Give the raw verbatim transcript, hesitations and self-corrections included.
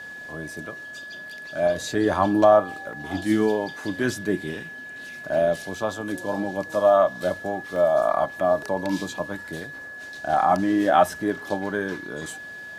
হয়েছিল। সেই হামলার ভিডিও ফুটেজ দেখে প্রশাসনিক কর্মকর্তারা ব্যাপক আপনার তদন্ত সাপেক্ষে আমি আজকের খবরে